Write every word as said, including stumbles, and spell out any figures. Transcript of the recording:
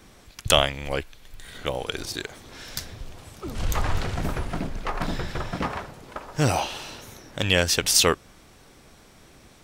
dying like always, yeah. And yes, you have to start